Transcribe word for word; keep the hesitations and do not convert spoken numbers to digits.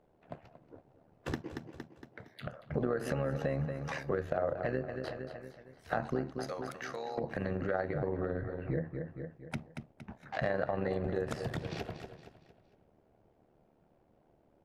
We'll do a similar thing with our edit athlete. So control and then drag it over here. And I'll name this